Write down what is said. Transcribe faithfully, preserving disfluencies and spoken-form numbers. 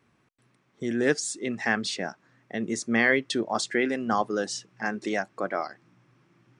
He lives in Hampshire and is married to Australian novelist Anthea Goddard.